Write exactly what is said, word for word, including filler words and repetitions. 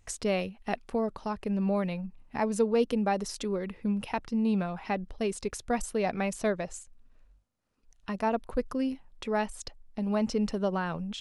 Next day, at four o'clock in the morning, I was awakened by the steward whom Captain Nemo had placed expressly at my service. I got up quickly, dressed, and went into the lounge.